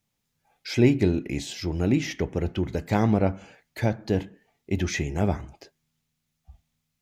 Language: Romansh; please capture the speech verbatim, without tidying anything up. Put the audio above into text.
Schlegel es schurnalist, operatur da camera, cötter ed uschè inavant.